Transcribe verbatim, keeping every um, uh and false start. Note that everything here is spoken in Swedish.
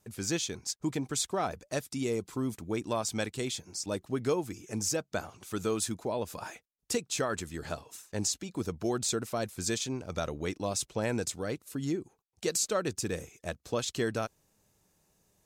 and physicians who can prescribe F D A-approved weight loss medications like Wegovy and Zepbound for those who qualify. Take charge of your health and speak with a board-certified physician about a weight loss plan that's right for you. Get started today at plushcare dot com.